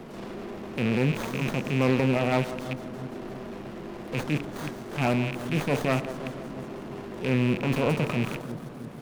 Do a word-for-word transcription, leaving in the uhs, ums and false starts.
In Meldung erreicht. Es gibt kein Fließwasser in unserer Unterkunft.